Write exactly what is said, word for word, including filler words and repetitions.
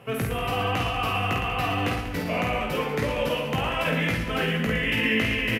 А довкола лагідна й ми.